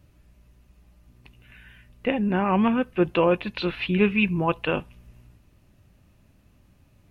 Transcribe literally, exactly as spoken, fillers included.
Der Name bedeutet so viel wie Motte.